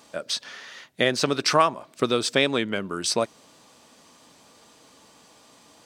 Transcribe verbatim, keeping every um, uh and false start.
and some of the trauma for those family members. Like